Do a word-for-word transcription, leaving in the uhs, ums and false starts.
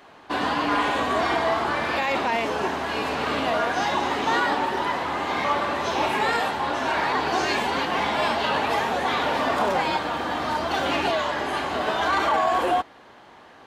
ใกล้ไป